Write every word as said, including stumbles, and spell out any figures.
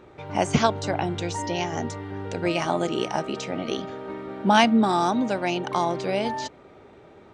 has helped her understand the reality of eternity. My mom, Lorraine Aldridge,